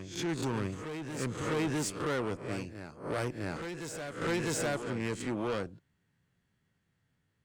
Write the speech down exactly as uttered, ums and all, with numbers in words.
you're doing, and pray this prayer with me right now. Pray this after me if you would.